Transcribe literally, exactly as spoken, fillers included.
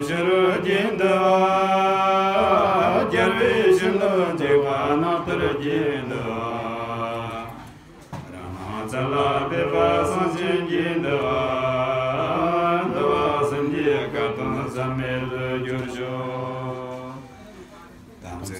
Jind Jarve Jind Jekana Jind Rana Chala Beba Sanjin Jind Dava Sanjay Katan Samel Jurjo Tamse